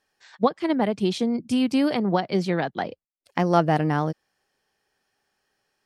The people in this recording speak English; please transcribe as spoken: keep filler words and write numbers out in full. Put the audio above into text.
What kind of meditation do you do and what is your red light? I love that analogy.